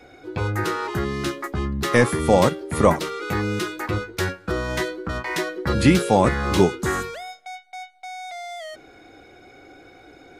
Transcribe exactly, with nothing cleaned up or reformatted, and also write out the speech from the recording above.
F for frog. G for goat.